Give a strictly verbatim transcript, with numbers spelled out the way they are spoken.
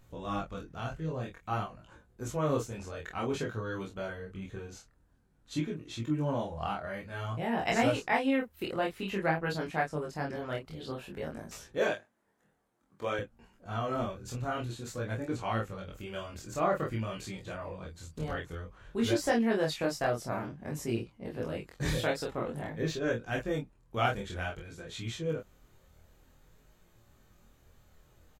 a lot, but I feel like, I don't know. It's one of those things, like, I wish her career was better because she could she could be doing a lot right now. Yeah, and so I I hear, fe- like, featured rappers on tracks all the time, and I'm like, Digital should be on this. Yeah. But, I don't know. Sometimes it's just, like, I think it's hard for, like, a female M C. It's hard for a female M C in general, like, just to yeah. break through. We but should send her the Stressed Out song and see if it, like, strikes a chord with her. It should. I think, what I think should happen is that she should...